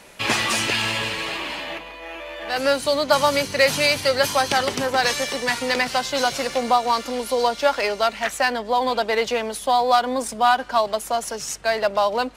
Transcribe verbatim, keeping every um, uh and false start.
Və mövzunu davam etdirəcəyik. Dövlət Baytarlıq Nəzarəti Xidmətinin əməkdaşı ilə telefon bağlantımız olacaq. Eldar Həsənovla ona da verəcəyimiz suallarımız var. Kolbasa, sosisika ilə bağlı.